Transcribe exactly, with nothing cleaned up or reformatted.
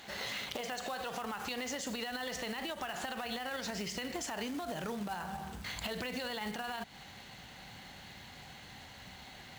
Estas cuatro formaciones se subirán al escenario para hacer bailar a los asistentes a ritmo de rumba. El precio de la entrada